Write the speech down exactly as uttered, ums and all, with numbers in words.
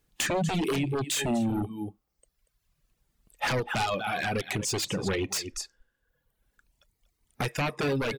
to be able to help out at a consistent rate. I thought that, like,